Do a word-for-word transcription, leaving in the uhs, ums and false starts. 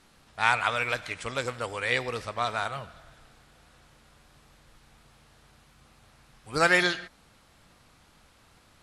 நான் அவர்களுக்கு சொல்லுகின்ற ஒரே ஒரு சமாதானம், முதலில்